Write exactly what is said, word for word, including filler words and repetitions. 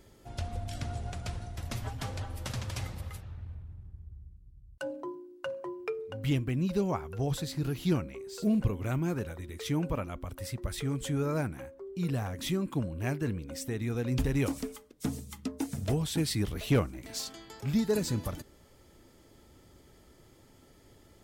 Bienvenido a Voces y Regiones, un programa de la Dirección para la Participación Ciudadana y la Acción Comunal del Ministerio del Interior. Voces y Regiones, líderes en participación.